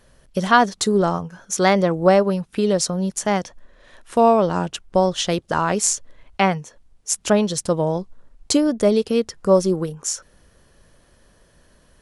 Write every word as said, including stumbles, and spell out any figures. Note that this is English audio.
It had two long, slender waving feelers on its head, four large ball-shaped eyes, and, strangest of all, two delicate gauzy wings.